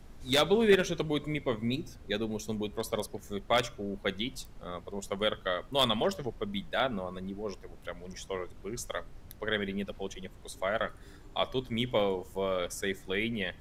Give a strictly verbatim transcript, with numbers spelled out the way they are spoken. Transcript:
Я был уверен, что это будет мипа в мид. Я думал, что он будет просто распуфывать пачку, уходить. Потому что ВРК, ну, она может его побить, да, но она не может его прям уничтожить быстро. По крайней мере, не до получения фокус-файра. А тут мипа в сейф-лейне.